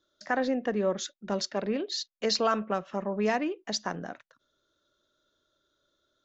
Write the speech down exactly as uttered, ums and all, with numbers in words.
cares interiors dels carrils és l'ample ferroviari estàndard.